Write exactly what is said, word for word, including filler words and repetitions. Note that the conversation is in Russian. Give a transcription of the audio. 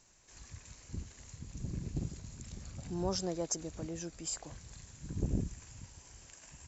можно я тебе полижу письку